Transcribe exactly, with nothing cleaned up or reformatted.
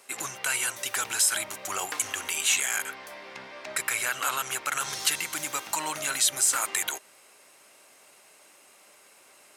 Di untayan tiga belas ribu pulau Indonesia, kekayaan alamnya pernah menjadi penyebab kolonialisme saat itu.